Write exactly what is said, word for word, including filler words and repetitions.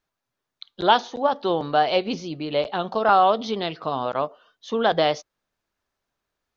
La sua tomba è visibile ancora oggi nel coro, sulla destra.